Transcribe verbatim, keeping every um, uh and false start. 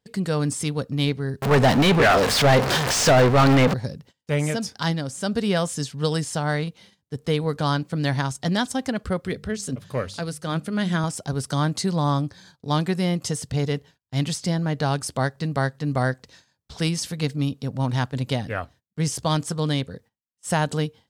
You can go and see what neighbor, where that neighbor yeah. lives, right? Sorry, wrong neighborhood. Dang Some, it. I know. Somebody else is really sorry that they were gone from their house. And that's like an appropriate person. Of course. I was gone from my house. I was gone too long, longer than anticipated. I understand my dogs barked and barked and barked. Please forgive me. It won't happen again. Yeah. Responsible neighbor. Sadly,